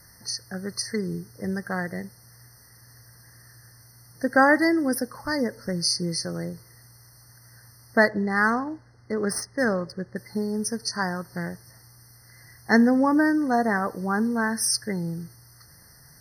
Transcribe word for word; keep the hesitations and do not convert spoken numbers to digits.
of a tree in the garden. The garden was a quiet place usually, but now it was filled with the pains of childbirth, and the woman let out one last scream,